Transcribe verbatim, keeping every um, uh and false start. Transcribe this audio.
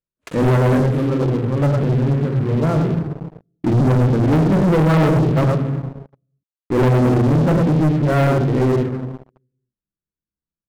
en la relación de lo que son las tendencias globales. Y si las tendencias globales están, que la inteligencia artificial es